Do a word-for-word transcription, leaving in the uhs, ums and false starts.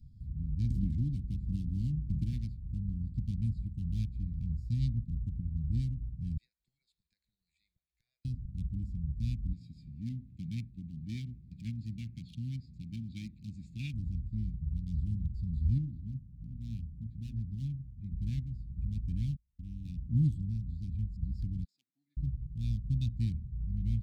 dez de julho, até o final do ano, entregas como equipamentos de combate a incêndio para o Corpo de Bombeiro, é, para a Polícia Militar, Polícia Civil, também para o Bombeiro. Tivemos embarcações, sabemos aí as estradas aqui na Amazônia, que são os rios, né? Uma quantidade enorme de entregas de material para uso, né, dos agentes de segurança pública para combater em melhores